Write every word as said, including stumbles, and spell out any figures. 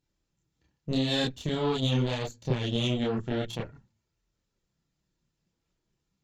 Need to invest in your future.